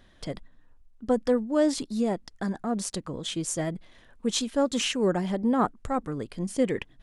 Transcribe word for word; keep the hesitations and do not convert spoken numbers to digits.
But there was yet an obstacle, she said, which she felt assured I had not properly considered.